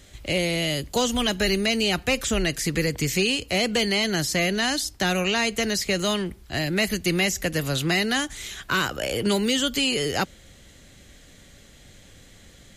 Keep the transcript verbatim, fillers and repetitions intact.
ε, κόσμο να περιμένει απ' έξω να εξυπηρετηθεί. Έμπαινε ένας-ένας, τα ρολά ήταν σχεδόν ε, μέχρι τη μέση κατεβασμένα. Α, ε, νομίζω ότι